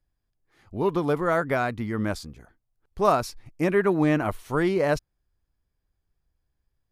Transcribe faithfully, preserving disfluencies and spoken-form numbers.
We'll deliver our guide to your messenger. Plus, enter to win a free S